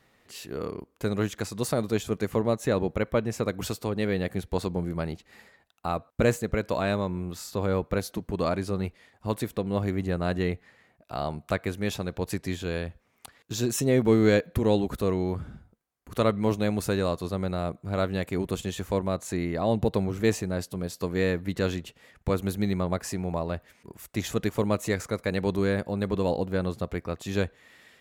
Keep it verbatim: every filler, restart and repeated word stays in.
ten Rožička sa dostane do tej štvrtej formácie alebo prepadne sa, tak už sa z toho nevie nejakým spôsobom vymaniť. A presne preto aj ja mám z toho jeho prestupu do Arizony, hoci v tom mnohí vidia nádej, a také zmiešané pocity, že, že si nevybojuje tú rolu, ktorú, ktorá by možno jemu sedela, to znamená hrať v nejakej útočnejšej formácii a on potom už vie si nájsť to miesto, vie vyťažiť povedzme z minimál maximum, ale v tých štvrtých formáciách skrátka neboduje, on nebodoval od Vianoc napríklad, čiže